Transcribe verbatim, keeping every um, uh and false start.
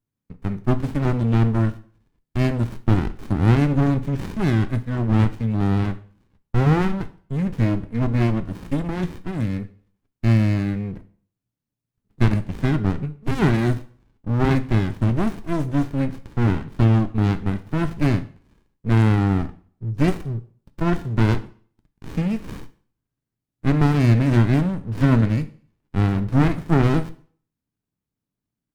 I'm focusing on the numbers and the splits. So I am going to share, if you're watching live on YouTube, you'll be able to see my screen, and then hit the share button. There it is, right there. So this is this week's poll. So my, my first game. Now, this first bet, Chiefs in Miami, they're in Germany. Uh, great for us.